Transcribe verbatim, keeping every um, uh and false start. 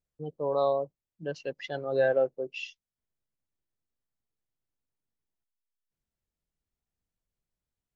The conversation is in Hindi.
में थोड़ा और डिस्क्रिप्शन वगैरह कुछ।